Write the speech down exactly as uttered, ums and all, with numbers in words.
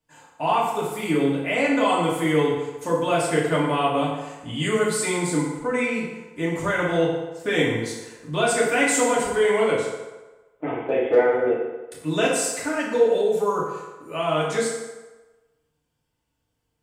Off the field and on the field for Bleska Kumbaba, you have seen some pretty incredible things. Bleska, thanks so much for being with us. Thanks for having me. Let's kind of go over uh, just